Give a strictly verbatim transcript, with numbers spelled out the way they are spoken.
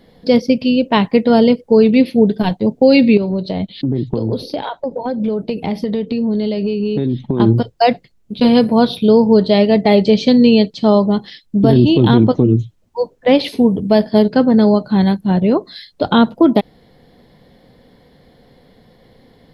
जैसे कि ये पैकेट वाले कोई भी फूड खाते हो, कोई भी हो वो चाहे, तो बिल्कुल उससे आपको बहुत ब्लोटिंग एसिडिटी होने लगेगी। बिल्कुल आपका गट जो है बहुत स्लो हो जाएगा, डाइजेशन नहीं अच्छा होगा। वहीं बिल्कुल आप अगर बिल्कुल वो फ्रेश फूड, घर का बना हुआ खाना खा रहे हो, तो आपको